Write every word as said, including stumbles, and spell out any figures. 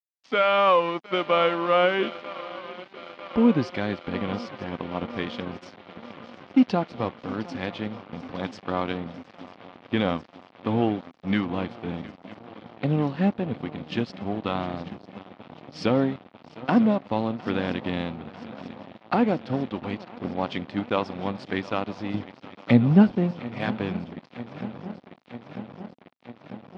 south, am I right? Boy, this guy is begging us to have a lot of patience. He talks about birds hatching and plants sprouting. You know, the whole new life thing. And it'll happen if we can just hold on. Sorry, I'm not falling for that again. I got told to wait when watching two thousand one Space Odyssey, and nothing happened.